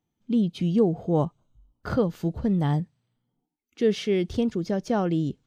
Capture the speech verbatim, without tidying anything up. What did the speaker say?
力拒诱惑，克服困难。这是天主教教理